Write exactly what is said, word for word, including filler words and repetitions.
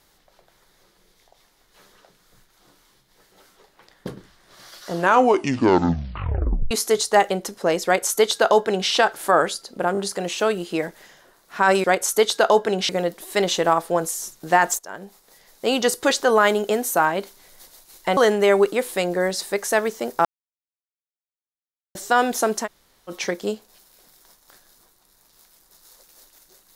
And now what you gotta do, you stitch that into place, right? Stitch the opening shut first, but I'm just gonna show you here how you, right? Stitch the opening, you're gonna finish it off once that's done. Then you just push the lining inside and pull in there with your fingers, fix everything up. The thumb sometimes is a little tricky.